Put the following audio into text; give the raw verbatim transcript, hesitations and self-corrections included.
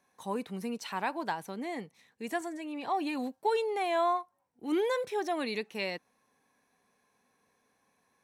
거의 동생이 자라고 나서는 의사 선생님이 어, 얘 웃고 있네요. 웃는 표정을 이렇게